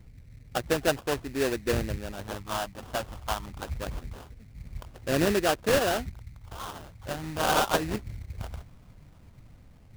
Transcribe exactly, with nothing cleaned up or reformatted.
I think I'm supposed to be with Damon when I have uh, the special farming type questions. And then we got Tara, and uh, I used